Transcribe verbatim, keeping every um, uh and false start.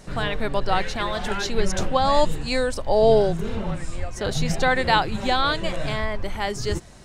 Planet Incredible Dog Challenge when she was twelve years old. So she started out young and has just